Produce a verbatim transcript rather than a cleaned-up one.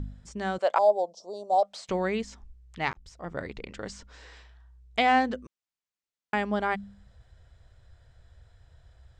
know that I will dream up stories. Naps are very dangerous. And when I